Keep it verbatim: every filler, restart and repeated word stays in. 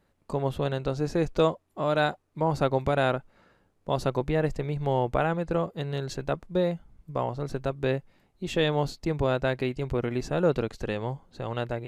cómo suena entonces esto. Ahora vamos a comparar. Vamos a copiar este mismo parámetro en el setup B. Vamos al setup B y llevemos tiempo de ataque y tiempo de release al otro extremo. O sea, un ataque